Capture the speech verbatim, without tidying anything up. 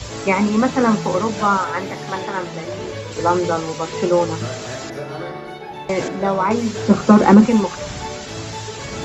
يعني مثلا في أوروبا عندك مثلا باريس ولندن وبرشلونة. لو عايز تختار أماكن مختلفة